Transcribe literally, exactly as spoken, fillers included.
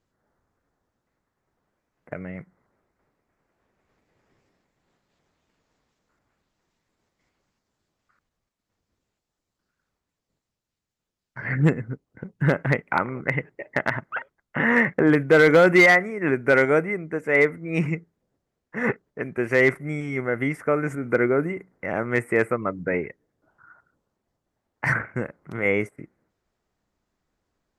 تمام. يا عم، للدرجة دي يعني؟ للدرجة دي انت شايفني؟ انت شايفني مفيش خالص للدرجة دي يا عم؟ السياسة مبدئية. ماشي.